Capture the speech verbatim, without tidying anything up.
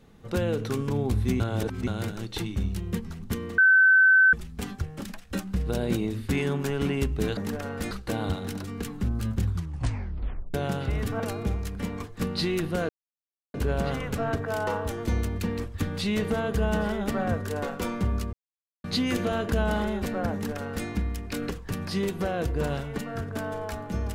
Perto novidade, vai em filme libertar devagar, devagar, devagar, devagar, devagar, devagar.